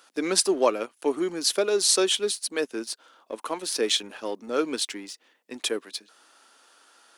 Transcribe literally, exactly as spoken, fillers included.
than Mister Waller, for whom his fellow socialists' methods of conversation held no mysteries interpreted.